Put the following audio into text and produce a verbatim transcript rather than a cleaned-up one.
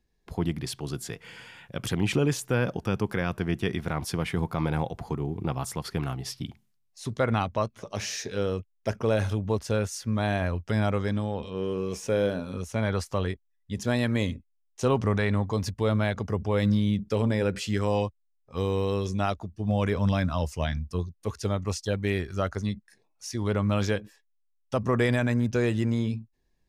obchodě k dispozici. Přemýšleli jste o této kreativitě i v rámci vašeho kamenného obchodu na Václavském náměstí? Super nápad, až uh, takhle hluboce jsme úplně na rovinu uh, se, se nedostali. Nicméně my celou prodejnu koncipujeme jako propojení toho nejlepšího uh, z nákupu módy online a offline. To, to chceme prostě, aby zákazník si uvědomil, že ta prodejna není to jediný